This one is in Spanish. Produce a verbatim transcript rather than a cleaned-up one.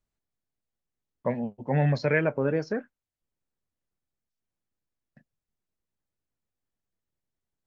¿Cómo, cómo mozzarella podría ser?